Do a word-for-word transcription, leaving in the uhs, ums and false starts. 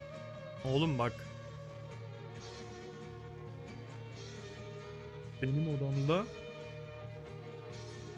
Oğlum bak. Benim odamda